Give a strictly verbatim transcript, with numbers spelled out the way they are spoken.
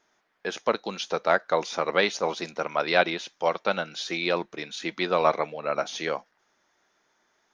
És per constatar que els serveis dels intermediaris porten en si el principi de la remuneració.